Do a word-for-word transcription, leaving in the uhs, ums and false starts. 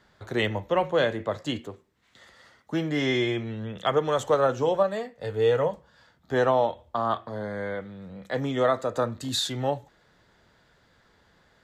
crema, però poi è ripartito. Quindi mh, abbiamo una squadra giovane, è vero, però ha, ehm, è migliorata tantissimo.